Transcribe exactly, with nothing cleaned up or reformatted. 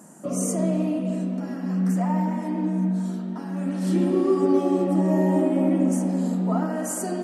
Say back then our universe wasn't